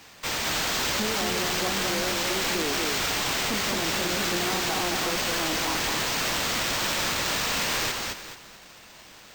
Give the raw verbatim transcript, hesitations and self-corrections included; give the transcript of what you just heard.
New audio one zero three two. Confirm information alpha on first round alpha.